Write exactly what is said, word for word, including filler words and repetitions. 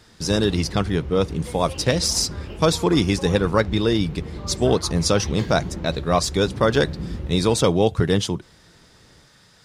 Presented his country of birth in five tests. Post-footy, he's the head of rugby league, sports and social impact at the Grass Skirts Project, and he's also well-credentialed